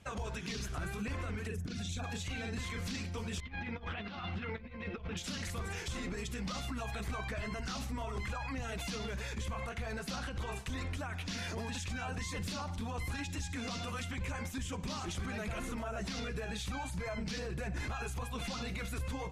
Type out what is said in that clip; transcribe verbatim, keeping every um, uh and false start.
Worte gibst, also leb damit jetzt bitte, ich hab dich elendig gefliegt und ich dir noch ein Rad, Junge, nimm dir doch den Strick, sonst schiebe ich den Waffenlauf ganz locker in dein Affenmaul und glaub mir eins, Junge, ich mach da keine Sache draus, klick, klack, und ich knall dich jetzt ab, du hast richtig gehört, doch ich bin kein Psychopath, ich bin ein ganz normaler Junge, der dich loswerden will, denn alles, was du von dir gibst, ist tot.